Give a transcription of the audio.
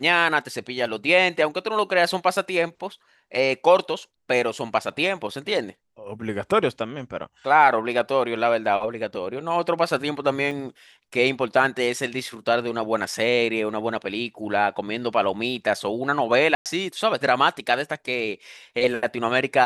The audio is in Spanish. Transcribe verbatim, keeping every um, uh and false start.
mañana, te cepillas los dientes, aunque tú no lo creas, son pasatiempos eh, cortos, pero son pasatiempos, ¿entiendes? Obligatorios también, pero... Claro, obligatorio, la verdad, obligatorio. No, otro pasatiempo también que es importante es el disfrutar de una buena serie, una buena película, comiendo palomitas o una novela, así, tú sabes, dramática, de estas que en Latinoamérica